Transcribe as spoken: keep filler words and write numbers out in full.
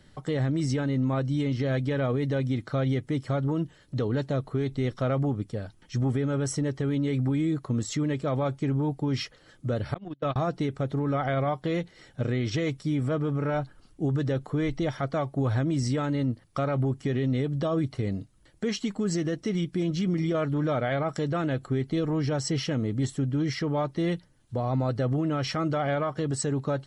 Aqê hemî ziyanên madiyên ji egera wê dagîrkariyê pêk hatbûn dewleta Kuwêtê qerebû bike. Ji bo vê mebestîna tewên yekbûyî komisyonekî ava kirbû ku ji ber hemû dahatê petrola Iraqê rêjeyekî vebibire û bide Kuwêtê heta ku hemî ziyanên qerebûkirinê bi dawî tên. Piştî ku zêdetirî pêncî milyar dolar Iraqê dane Kuwêtê roja sêşemê bîst û du Şubatê ba amadebûna şanda Iraqê bi serokatî